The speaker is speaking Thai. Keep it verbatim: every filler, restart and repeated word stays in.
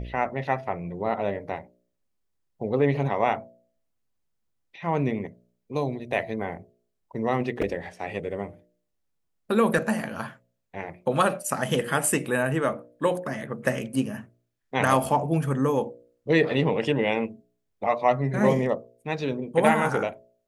คาดไม่คาดฝันหรือว่าอะไรต่างๆผมก็เลยมีคำถามว่าถ้าวันหนึ่งเนี่ยโลกมันจะแตกขึ้นมาคุณว่ามันจะเกิดจากสาเหตุอะไรได้บ้างถ้าโลกจะแตกเหรอ่ะผอ่ามว่าสาเหตุคลาสสิกเลยนะที่แบบโลกแตกแบบแตกจริงอ่ะดาวอ่าครับเคราะห์พุ่งชนโลกเฮ้ยอันนี้ผมก็คิดเหมือนกันดาวเคราะห์พิมพ์โลใช่กนี้แบบน่าจะเป็นไปได้เพราะว่า มากสุดแล้ว